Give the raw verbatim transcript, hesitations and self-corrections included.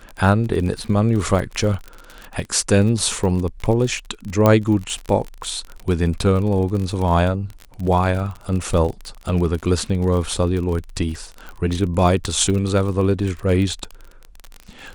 and in its manufacture extends from the polished dry goods box with internal organs of iron, wire and felt, and with a glistening row of celluloid teeth, ready to bite as soon as ever the lid is raised,